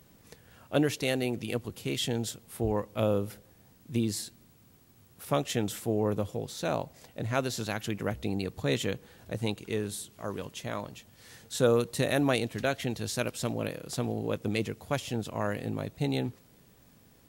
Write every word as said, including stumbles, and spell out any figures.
Understanding the implications for, of these functions for the whole cell and how this is actually directing neoplasia, I think, is our real challenge. So to end my introduction, to set up somewhat, some of what the major questions are, in my opinion,